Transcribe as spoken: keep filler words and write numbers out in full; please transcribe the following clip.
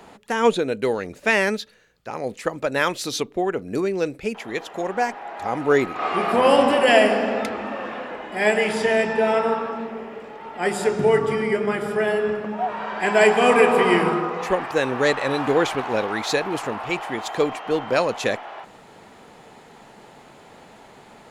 Thousand adoring fans, Donald Trump announced the support of New England Patriots quarterback Tom Brady. He called today and he said, Donald, I support you, you're my friend, and I voted for you. Trump then read an endorsement letter he said was from Patriots coach Bill Belichick.